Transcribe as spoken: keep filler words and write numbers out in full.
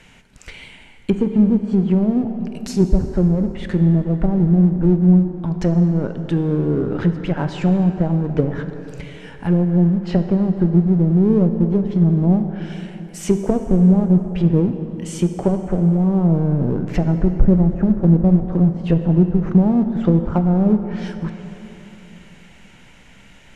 Et c'est une décision qui est personnelle, puisque nous n'avons pas les mêmes besoins en termes de respiration, en termes d'air. Alors j'invite chacun à ce début d'année à se dire finalement, c'est quoi pour moi respirer? C'est quoi pour moi euh, faire un peu de prévention pour ne pas me retrouver en situation d'étouffement, que ce soit au travail, ou